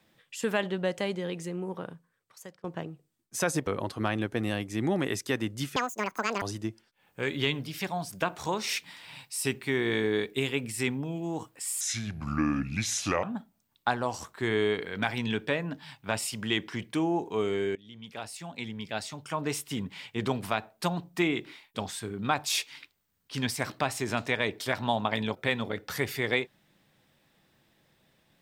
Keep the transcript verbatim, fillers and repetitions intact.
cheval de bataille d'Éric Zemmour euh, pour cette campagne. Ça, c'est euh, entre Marine Le Pen et Éric Zemmour, mais est-ce qu'il y a des différences dans leur programme, dans leurs idées ? Euh, il y a une différence d'approche, c'est que Éric Zemmour cible l'islam, alors que Marine Le Pen va cibler plutôt euh, l'immigration et l'immigration clandestine. Et donc va tenter, dans ce match qui ne sert pas ses intérêts, clairement Marine Le Pen aurait préféré